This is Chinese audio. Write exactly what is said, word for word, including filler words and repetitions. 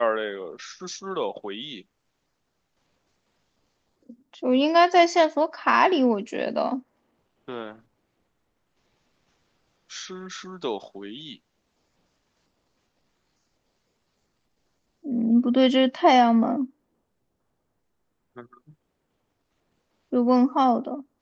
这个诗诗的回忆。就应该在线索卡里，我觉得。对，诗诗的回忆。嗯，不对，这是太阳门，嗯，是问号的。